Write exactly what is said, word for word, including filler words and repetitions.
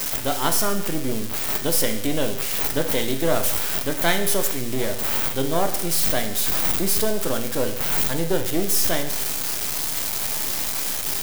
the Assam Tribune, the Sentinel, the Telegraph, the Times of India, the North East Times, Eastern Chronicle आणि the Hills Times